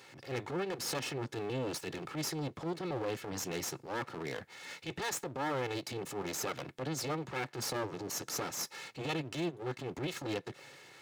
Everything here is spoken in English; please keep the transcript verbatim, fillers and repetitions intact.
and a growing obsession with the news that increasingly pulled him away from his nascent law career. He passed the bar in eighteen forty-seven, but his young practice saw little success. He got a gig working briefly at the